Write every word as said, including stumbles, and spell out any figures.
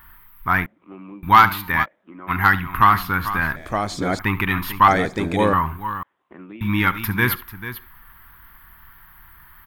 like watch that on how you process that. Process. I think it inspires the world. And lead me up to this to this